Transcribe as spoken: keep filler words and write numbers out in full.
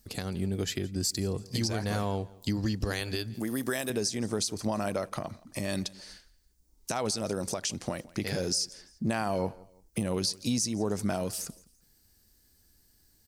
account. You negotiated this deal. You exactly. were now, you rebranded. We rebranded as universe with one eye dot com. And that was another inflection point because yeah. now, you know, it was easy word of mouth.